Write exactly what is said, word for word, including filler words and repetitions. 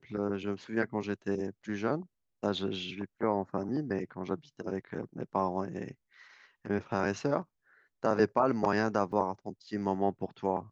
euh, je me souviens quand j'étais plus jeune, là, je, je vis plus en famille, mais quand j'habitais avec euh, mes parents et, et mes frères et sœurs, t'avais pas le moyen d'avoir ton petit moment pour toi.